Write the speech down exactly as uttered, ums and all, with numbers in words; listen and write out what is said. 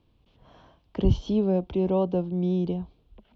красивая природа в мире